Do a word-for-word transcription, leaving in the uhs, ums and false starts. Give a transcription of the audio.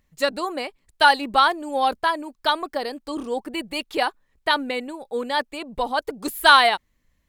ਜਦੋਂ ਮੈਂ ਤਾਲਿਬਾਨ ਨੂੰ ਔਰਤਾਂ ਨੂੰ ਕੰਮ ਕਰਨ ਤੋਂ ਰੋਕਦੇ ਦੇਖਿਆ ਤਾਂ ਮੈਨੂੰ ਉਨ੍ਹਾਂ 'ਤੇ ਬਹੁਤ ਗੁੱਸਾ ਆਇਆ।